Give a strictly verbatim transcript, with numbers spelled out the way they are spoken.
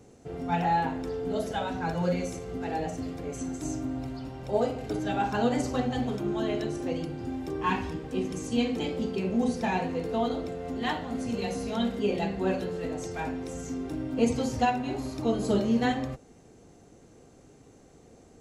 para los trabajadores y para las empresas. Hoy los trabajadores cuentan con un modelo expedito, ágil, eficiente y que busca ante todo la conciliación y el acuerdo entre las partes. Estos cambios consolidan